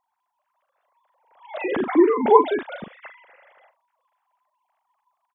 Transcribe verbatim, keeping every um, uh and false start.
Работает.